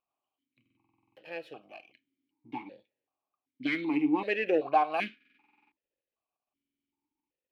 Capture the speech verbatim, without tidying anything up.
ถ้าส่วนใหญ่ดังดังหมายถึงว่าไม่ได้โด่งดังนะ